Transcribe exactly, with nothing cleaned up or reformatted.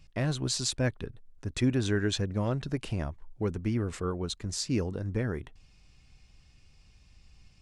As was suspected, the two deserters had gone to the camp where the beaver fur was concealed and buried.